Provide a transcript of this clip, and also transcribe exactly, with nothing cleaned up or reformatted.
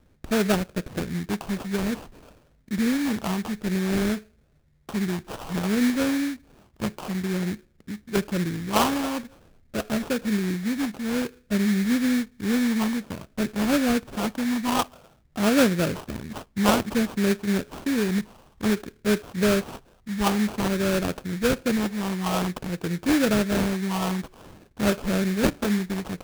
pull back the curtain, because yes, being an entrepreneur can be challenging, it can be, an, it can be wild, but also can be really good and really, really wonderful. And I like talking about all of those things, not just making it seem like it's this one-sided, I can do this whenever I want, I can do whatever I want, I can this and be this